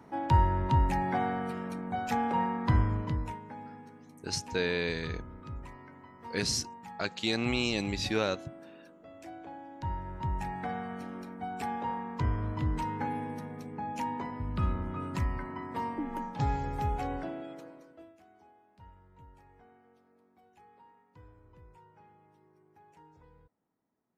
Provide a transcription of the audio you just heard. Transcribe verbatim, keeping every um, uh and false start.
Este es aquí en mi, en mi ciudad.